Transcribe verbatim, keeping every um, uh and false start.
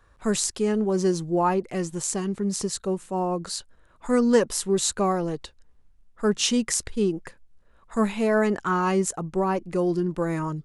Her skin was as white as the San Francisco fogs. Her lips were scarlet, her cheeks pink, her hair and eyes a bright golden brown.